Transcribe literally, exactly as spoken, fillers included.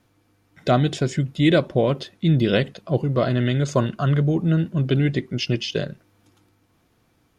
Damit verfügt jeder Port indirekt auch über eine Menge von angebotenen und benötigten Schnittstellen.